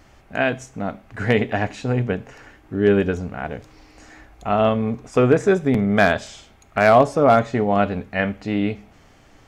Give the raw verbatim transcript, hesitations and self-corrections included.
That's not great actually, but really doesn't matter. Um, so this is the mesh. I also actually want an empty